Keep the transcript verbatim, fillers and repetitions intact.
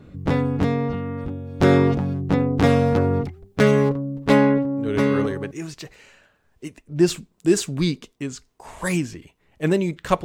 noted earlier, but it was just, it, this this week is crazy. And then you couple